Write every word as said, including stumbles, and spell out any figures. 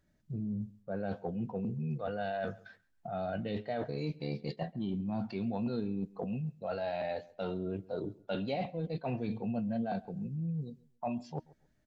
Ừ, vậy là cũng cũng gọi là ờ, đề cao cái cái cái trách nhiệm, ờ, kiểu mỗi người cũng gọi là tự tự tự giác với cái công việc của mình, nên là cũng không